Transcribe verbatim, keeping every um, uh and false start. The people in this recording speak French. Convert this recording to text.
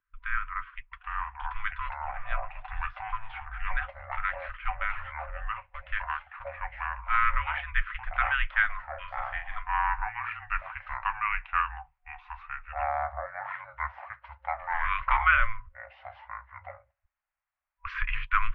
de la frite dans un premier temps pour venir notamment sur le culinaire de la culture belge. Ok. Euh, l'origine des frites est américaine, ça c'est évident. Euh, l'origine des frites est américaine, ça c'est évident. L'origine des frites est américaine. Quand même. Ça c'est évident. C'est évidemment